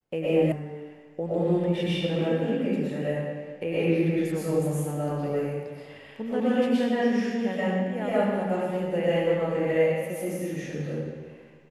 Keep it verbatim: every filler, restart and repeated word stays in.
Evliler onun peşini bırakmak üzere evli bir kız olmasından dolayı. Bunları içinden düşünürken bir anda kafasına dayanamadı ve sessiz düşündü.